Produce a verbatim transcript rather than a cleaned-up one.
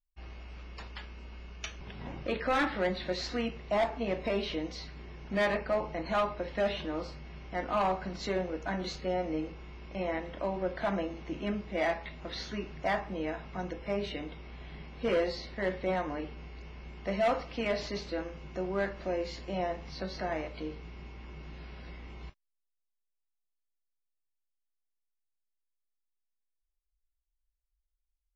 A conference for sleep apnea patients, medical and health professionals, and all concerned with understanding and overcoming the impact of sleep apnea on the patient, his, her family, the healthcare system, the workplace, and society.